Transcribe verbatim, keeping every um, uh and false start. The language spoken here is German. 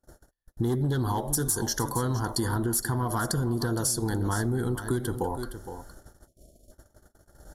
Neben dem Hauptsitz in Stockholm hat die Handelskammer weitere Niederlassungen in Malmö und Göteborg.